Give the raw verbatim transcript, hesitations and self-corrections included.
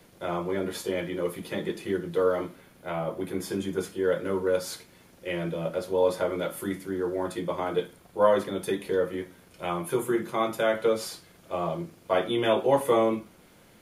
Um, we understand, you know, if you can't get here to Durham, uh, we can send you this gear at no risk, and uh, as well as having that free three-year warranty behind it. We're always going to take care of you. Um, feel free to contact us um, by email or phone.